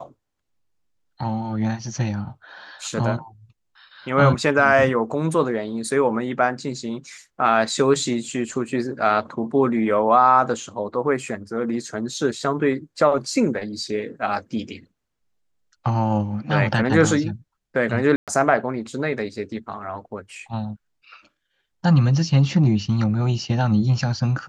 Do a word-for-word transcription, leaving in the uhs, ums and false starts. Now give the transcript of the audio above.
哦，原来是这样。哦，是的。因为我们嗯，现在有工作的原因，所以我们一般进行啊、呃休息去出去啊、呃徒步旅游啊的时候，都会选择离城市相对较近的一些啊、地点。哦，那我对，可大能就是一概了解了。对，可能嗯，就两三百公里之内的一些地方，然后过去。哦，那你们之前去旅行有没有一些让你印象深刻